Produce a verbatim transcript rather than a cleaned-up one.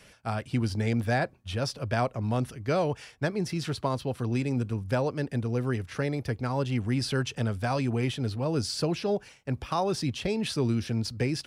Uh, he was named that just about a month ago. And that means he's responsible for leading the development and delivery of training, technology, research, and evaluation, as well as social and policy change solutions based